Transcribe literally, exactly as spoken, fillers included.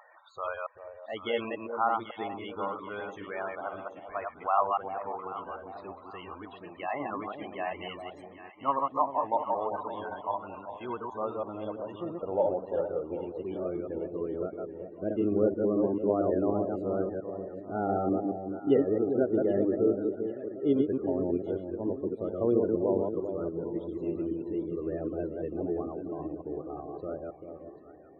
So, again, harvesting the Eagles first two rounds, they haven't played well up until we still see a Richmond game. And a Richmond game is not, not, not a lot more, you know, often fewer to close up in the opposition, but a lot more territory winning to know territory. That didn't work for them on Friday night, so, um, yeah, it was a happy game. Even if it's on the flip side, Collingwood will roll up the phone, but this is the team around, they have number one all time for half. So,